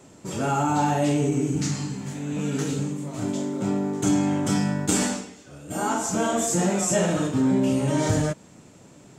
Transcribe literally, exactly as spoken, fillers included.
Light. I smell sex and